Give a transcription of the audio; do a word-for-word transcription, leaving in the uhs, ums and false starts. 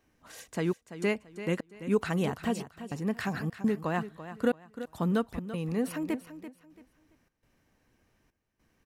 자, 요, 이제 내가 요 강이 얕아지까지는 강 안 끊을 거야. 그럼 건너편에 있는 상대 상대